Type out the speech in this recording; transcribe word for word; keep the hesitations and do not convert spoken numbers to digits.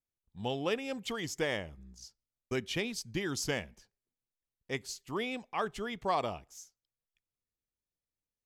Millennium Tree Stands, the Chase Deer Scent, Extreme Archery Products.